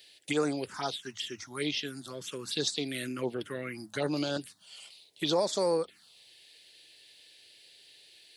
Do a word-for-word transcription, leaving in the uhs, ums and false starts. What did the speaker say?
dealing with hostage situations, also assisting in overthrowing government. He's also